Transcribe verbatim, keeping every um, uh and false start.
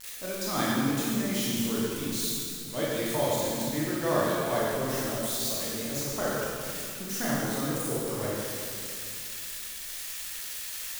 At a time when the two nations were at peace, rightly caused him to be regarded by a portion of society as a pirate who tramples underfoot the right.